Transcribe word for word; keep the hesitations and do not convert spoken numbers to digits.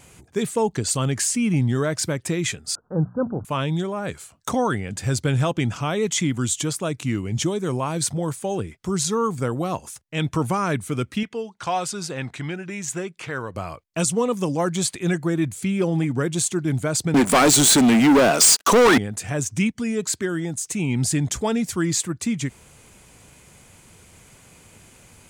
They focus on exceeding your expectations and simplifying your life. Corient has been helping high achievers just like you enjoy their lives more fully, preserve their wealth, and provide for the people, causes, and communities they care about. As one of the largest integrated fee-only registered investment advisors in the U S, Corient has deeply experienced teams in twenty-three strategic